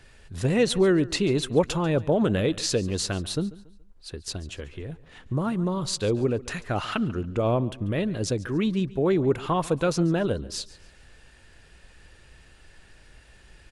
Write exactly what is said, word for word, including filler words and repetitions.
"There's where it is what I abominate, Señor Samson," said Sancho here. "My master will attack a hundred armed men as a greedy boy would half a dozen melons."